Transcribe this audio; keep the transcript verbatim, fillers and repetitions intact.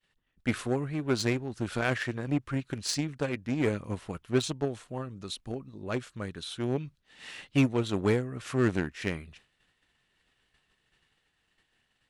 Before he was able to fashion any preconceived idea of what visible form this potent life might assume, he was aware of further change.